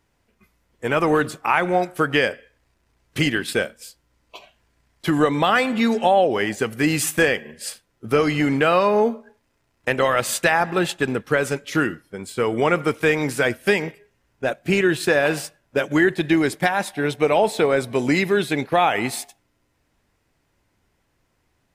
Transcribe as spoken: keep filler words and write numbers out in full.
In other words, I won't forget, Peter says, to remind you always of these things, though you know and are established in the present truth. And so one of the things I think that Peter says that we're to do as pastors, but also as believers in Christ,